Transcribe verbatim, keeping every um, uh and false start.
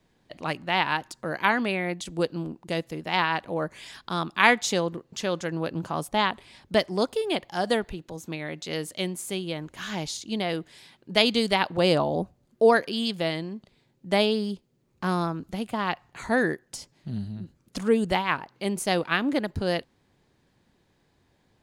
like that, or our marriage wouldn't go through that, or um, our child, children wouldn't cause that. But looking at other people's marriages and seeing, gosh, you know, they do that well, or even they um, they got hurt mm-hmm. through that. And so I'm going to put